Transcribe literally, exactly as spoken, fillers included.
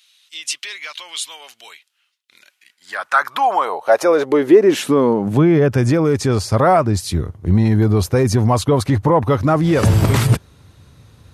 и теперь готовы снова в бой. Я так думаю. Хотелось бы верить, что вы это делаете с радостью. Имею в виду, стоите в московских пробках на въезд.